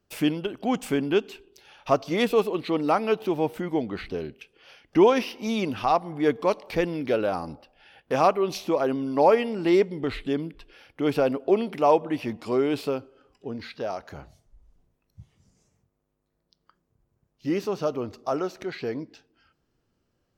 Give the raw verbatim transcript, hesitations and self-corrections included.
findet, gut findet, hat Jesus uns schon lange zur Verfügung gestellt. Durch ihn haben wir Gott kennengelernt. Er hat uns zu einem neuen Leben bestimmt durch seine unglaubliche Größe und Stärke. Jesus hat uns alles geschenkt,